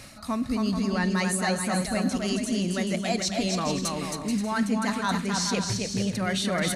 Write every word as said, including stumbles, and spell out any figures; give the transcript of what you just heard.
accompanied you and myself from twenty eighteen when the Edge came out. We wanted to have this ship meet our shores.